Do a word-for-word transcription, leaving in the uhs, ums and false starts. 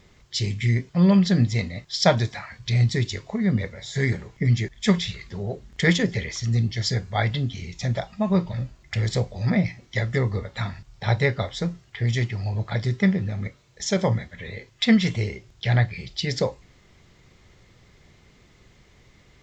제주 언론점제네 사드당 전제제 고유매버 수요로 현재 촉지도 저저들의 신진 조셉 바이든기 전다 막을공 저서 공매 약결거 당 다대값서 저저 경우로 가지 템변명의 세도매버의 침시대 견학의 지속